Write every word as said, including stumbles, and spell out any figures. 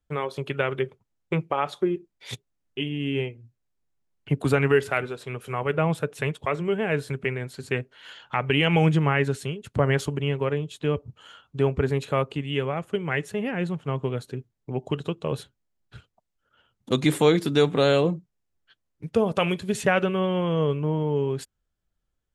Final, assim, que dá de- com Páscoa e, e, e com os aniversários, assim, no final vai dar uns setecentos quase mil reais, assim, dependendo se você abrir a mão demais, assim. Tipo, a minha sobrinha agora, a gente deu, deu um presente que ela queria lá, foi mais de cem reais no final que eu gastei. Loucura total, assim. O que foi que tu deu pra ela? Então, ela tá muito viciada no, no